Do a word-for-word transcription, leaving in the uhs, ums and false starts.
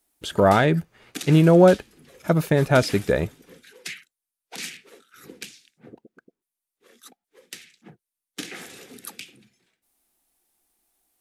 subscribe, and you know what? Have a fantastic day.